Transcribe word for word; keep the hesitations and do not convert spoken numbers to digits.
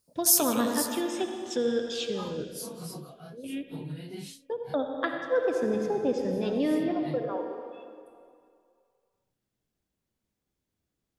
ボストンはマサチューセッツ州あ、そっかそっか。あ、ちょっとね。上でしたね。ちょっと、あ、そうですね、そうですね。ニューヨークの、